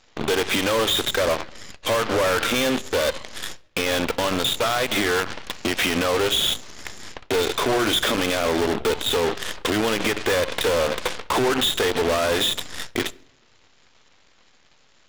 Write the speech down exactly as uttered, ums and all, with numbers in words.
but if you notice, it's got a hardwired handset, and on the side here, if you notice, the cord is coming out a little bit, so we want to get that uh, cord stabilized.